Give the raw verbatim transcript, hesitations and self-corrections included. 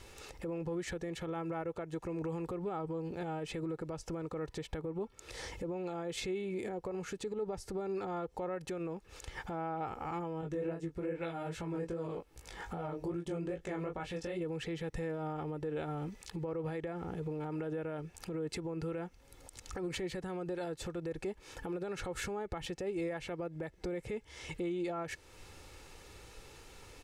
এবং ভবিষ্যতে ইনশাআল্লাহ আমরা আরও কার্যক্রম গ্রহণ করব এবং সেগুলোকে বাস্তবায়ন করার চেষ্টা করব এবং সেই কর্মসূচিগুলো বাস্তবায়ন করার জন্য আমাদের রাজীবপুরের সম্মানিত গুরুজনদেরকে আমরা পাশে চাই এবং সেই সাথে আমাদের বড় ভাইরা এবং আমরা যারা রয়েছে বন্ধুরা এবং সেই সাথে আমাদের ছোটদেরকে আমরা যেন সবসময় পাশে চাই এই আশাবাদ ব্যক্ত রেখে এই